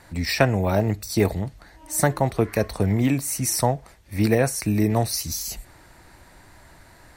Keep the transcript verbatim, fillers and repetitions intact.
du Chanoine Pierron, cinquante-quatre mille six cents Villers-lès-Nancy